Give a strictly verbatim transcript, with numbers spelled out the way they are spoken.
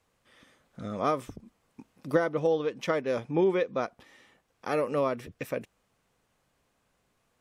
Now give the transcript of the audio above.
Um, I've grabbed a hold of it and tried to move it, but I don't know I'd, if I'd